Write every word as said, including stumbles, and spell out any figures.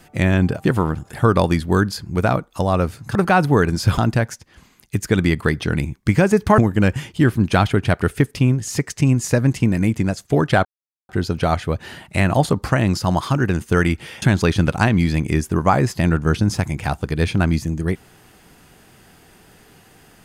And if you ever heard all these words without a lot of kind of God's word and so context, it's going to be a great journey because it's part, we're going to hear from Joshua chapter fifteen, sixteen, seventeen, and eighteen. That's four chapters of Joshua, and also praying Psalm one hundred thirty. Translation that I'm using is the Revised Standard Version, Second Catholic Edition. I'm using the rate